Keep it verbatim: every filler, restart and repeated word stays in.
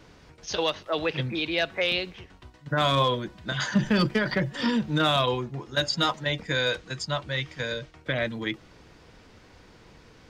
So a, a Wikipedia page? No, no, no. Let's not make a. Let's not make a fan wiki.